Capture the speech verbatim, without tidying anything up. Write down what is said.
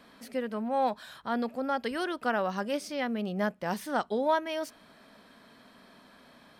ですけれども、あのこの後夜からは激しい雨になって、明日は大雨予想